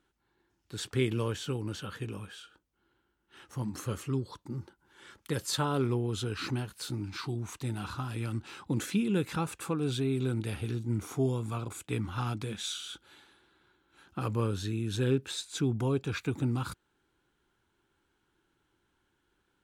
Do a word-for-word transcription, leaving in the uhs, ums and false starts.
des Peleus Sohnes Achilleus, vom Verfluchten, der zahllose Schmerzen schuf den Achaiern und viele kraftvolle Seelen der Helden vorwarf dem Hades, aber sie selbst zu Beutestücken machte.